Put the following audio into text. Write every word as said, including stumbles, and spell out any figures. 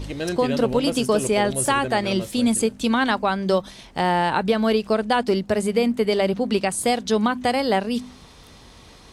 Lo scontro politico si è alzata nel fine settimana quando eh, abbiamo ricordato il Presidente della Repubblica Sergio Mattarella